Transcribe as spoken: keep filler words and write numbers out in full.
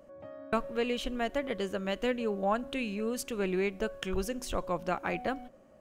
Stock valuation method, it is the method you want to use to evaluate the closing stock of the item.